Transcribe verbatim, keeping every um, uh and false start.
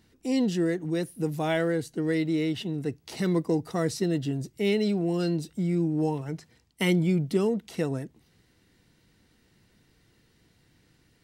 injure it with the virus, the radiation, the chemical carcinogens, any ones you want, and you don't kill it,